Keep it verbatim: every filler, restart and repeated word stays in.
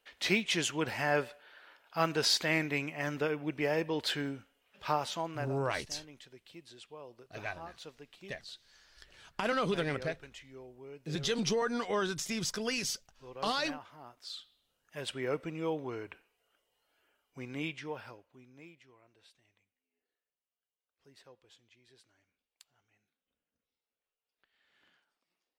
teachers would have understanding and they would be able to pass on that right. understanding to the kids as well. That the hearts of the kids. Yeah. I don't know who they're going to pick. To your word is it Jim Jordan or is it Steve Scalise? Lord, open I... our hearts as we open your word. We need your help. We need your understanding. Please help us in Jesus' name.